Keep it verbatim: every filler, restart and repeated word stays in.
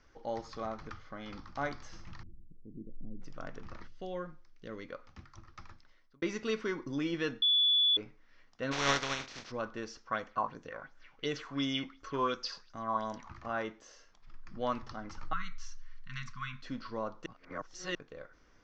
also have the frame height, maybe the height divided by four. There we go. So basically, if we leave it, then we are going to draw this sprite out of there. If we put um, height one times height, then it's going to draw this there.